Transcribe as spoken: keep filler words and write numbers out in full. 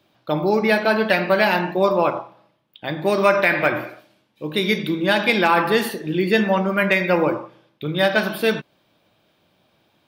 Cambodia का जो temple है anchor what anchor what temple, okay, ये दुनिया के लार्जेस्ट रिलीजन मॉन्यूमेंट है इन द वर्ल्ड, दुनिया का सबसे